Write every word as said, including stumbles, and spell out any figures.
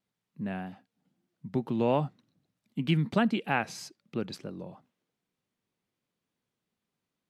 Nah. Book law. You give him plenty ass, bloody sled law.